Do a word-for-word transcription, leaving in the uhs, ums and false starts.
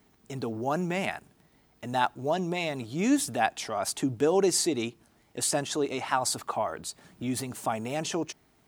into one man. And that one man used that trust to build a city, essentially a house of cards, using financial